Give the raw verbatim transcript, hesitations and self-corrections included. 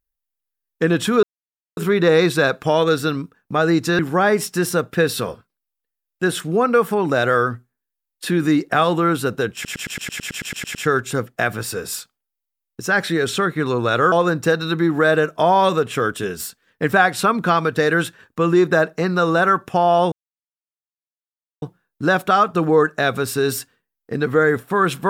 In the two or three days that Paul is in Miletus, he writes this epistle, this wonderful letter to the elders at the church of Ephesus. It's actually a circular letter, all intended to be read at all the churches. In fact, some commentators believe that in the letter Paul left out the word Ephesus in the very first